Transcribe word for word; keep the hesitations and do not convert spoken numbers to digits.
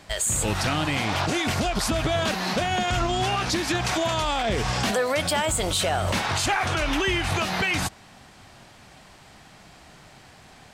Ohtani, he flips the bat and watches it fly. The Rich Eisen Show. Chapman leaves the base.